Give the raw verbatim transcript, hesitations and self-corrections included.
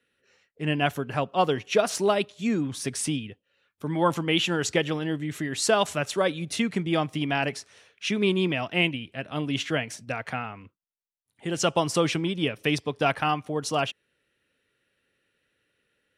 in an effort to help others just like you succeed. For more information or to schedule an interview for yourself, that's right, you too can be on Thematics. Shoot me an email, Andy at unleashed strengths dot com. Hit us up on social media, facebook dot com forward slash